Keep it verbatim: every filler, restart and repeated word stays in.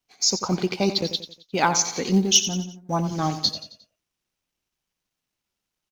So complicated? He asked the Englishman one night.